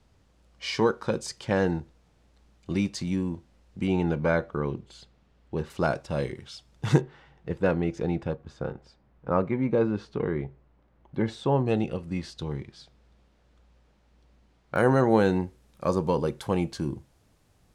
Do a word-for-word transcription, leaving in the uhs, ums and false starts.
Shortcuts can lead to you being in the back roads with flat tires, if that makes any type of sense. And I'll give you guys a story. There's so many of these stories. I remember when I was about like twenty-two.